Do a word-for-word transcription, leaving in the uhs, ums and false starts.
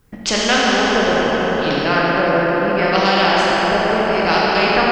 ಚೆನ್ನಾಗಿ ನೋಡ್ಕೋಬೇಕು. ಇಲ್ಲ ಅಂದ್ರೆ ಈ ವ್ಯವಹಾರ